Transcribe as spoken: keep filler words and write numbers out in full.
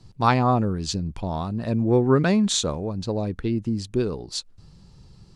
My honor is in pawn and will remain so until I pay these bills.